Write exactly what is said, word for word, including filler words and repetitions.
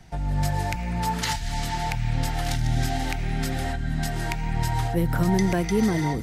Willkommen bei GEMALOS.